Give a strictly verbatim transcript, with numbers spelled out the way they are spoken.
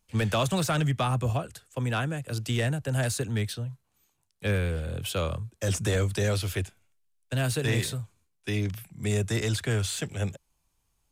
Men der er også nogle sange, vi bare har beholdt fra min iMac. Altså Diana, den har jeg selv mixet, ikke? Øh, så... Altså, det er, jo, det er jo så fedt. Den har jeg selv det, mixet. Det, men det elsker jeg jo simpelthen.